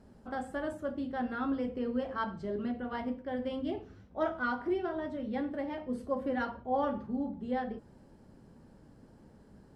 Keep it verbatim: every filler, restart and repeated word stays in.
सरस्वती का नाम लेते हुए आप जल में प्रवाहित कर देंगे और आखिरी वाला जो यंत्र है उसको फिर आप और धूप दिया